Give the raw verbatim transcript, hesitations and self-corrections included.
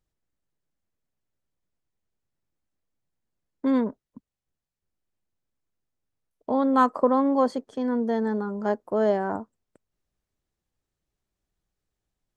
응. 어, 나 그런 거 시키는 데는 안 갈 거야.